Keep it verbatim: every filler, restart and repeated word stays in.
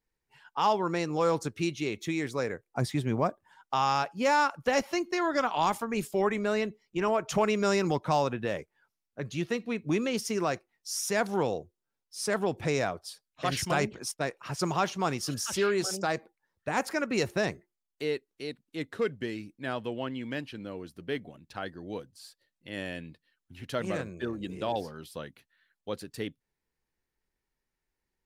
I'll remain loyal to P G A two years later. Excuse me, what? Uh, yeah, I think they were going to offer me forty million dollars. You know what? twenty million dollars, we'll call it a day. Uh, do you think we, we may see like several, several payouts, hush money. Stip, stip, some hush money, some hush serious stipend? That's going to be a thing. It, it, it could be. Now, the one you mentioned, though, is the big one, Tiger Woods. And when you're talking about a billion dollars, like what's it tape?